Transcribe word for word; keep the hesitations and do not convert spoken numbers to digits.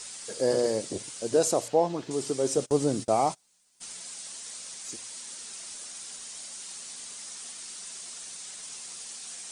é, é dessa forma que você vai se aposentar.